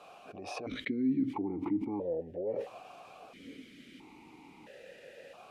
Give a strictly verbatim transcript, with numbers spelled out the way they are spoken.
Les cercueils, pour la plupart en bois,